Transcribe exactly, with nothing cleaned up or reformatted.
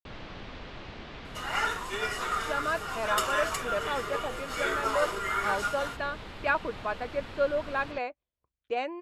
समाज हेरां परस फुडें पावचे खातीर जेन्ना लोक धांवत चलता त्या फुटपाथाचेर चलोवंक लागले तेन्ना